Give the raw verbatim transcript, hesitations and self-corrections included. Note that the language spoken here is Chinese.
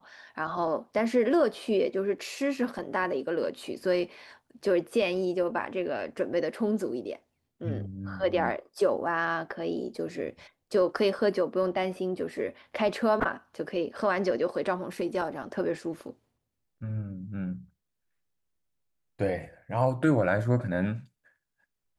然后但是乐趣也就是吃是很大的一个乐趣，所以就是建议就把这个准备的充足一点。嗯，喝点儿酒啊，可以就是就可以喝酒，不用担心就是开车嘛，就可以喝完酒就回帐篷睡觉，这样特别舒服。嗯嗯，对。然后对我来说，可能